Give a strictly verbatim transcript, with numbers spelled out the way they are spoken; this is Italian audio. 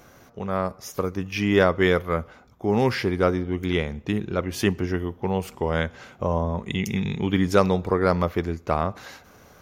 una strategia per conoscere i dati dei tuoi clienti. La più semplice che conosco è uh, in, in, utilizzando un programma fedeltà.